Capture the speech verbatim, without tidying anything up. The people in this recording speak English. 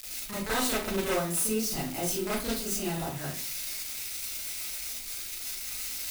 I brushed open the door and seized him as he lifted his hand on her.